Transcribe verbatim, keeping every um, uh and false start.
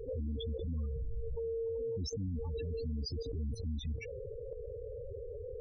Welcome to tomorrow. The same are taking this experience into